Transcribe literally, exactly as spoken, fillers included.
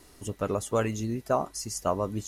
Per la sua rigidità si stava avvicinando.